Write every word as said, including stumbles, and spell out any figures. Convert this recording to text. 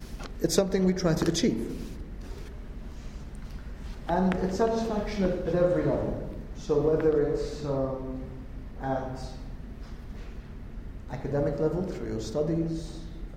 It's something we try to achieve. And it's satisfaction at, at every level. So whether it's um, at academic level through your studies,